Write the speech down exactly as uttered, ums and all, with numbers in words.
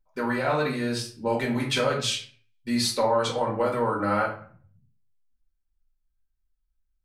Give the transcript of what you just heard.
the reality is, Logan, we judge these stars on whether or not